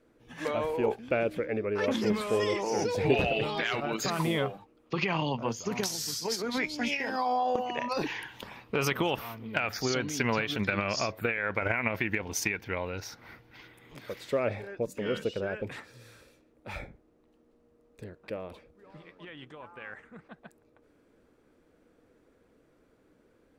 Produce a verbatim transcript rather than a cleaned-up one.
No. I feel bad for anybody watching this stream. No. Oh, that was cool. You. Look at all of us. Look at all of us. Wait, wait, wait. Right there. Look at that. There's a cool uh, fluid so simulation demo up there, but I don't know if you'd be able to see it through all this. Let's try. What's the worst that could happen? Dear God. Yeah, you go up there.